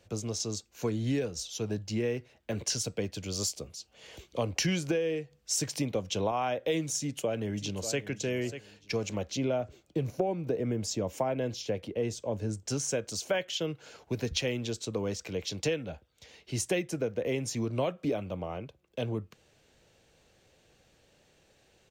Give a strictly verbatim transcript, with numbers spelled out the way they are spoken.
businesses for years, so the D A anticipated resistance. On Tuesday, sixteenth of July, A N C Tshwane Regional Secretary George Machila informed the M M C of Finance, Jackie Ace, of his dissatisfaction with the changes to the waste collection tender. He stated that the A N C would not be undermined and would